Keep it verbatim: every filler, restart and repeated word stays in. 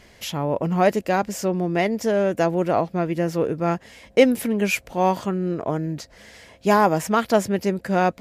schaue. Und heute gab es so Momente, da wurde auch mal wieder so über Impfen gesprochen und ja, was macht das mit dem Körper?